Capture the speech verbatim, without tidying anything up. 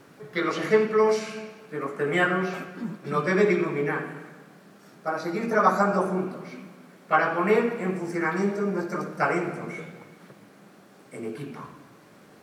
que los ejemplos de los termianos nos deben de iluminar para seguir trabajando juntos, para poner en funcionamiento nuestros talentos en equipo.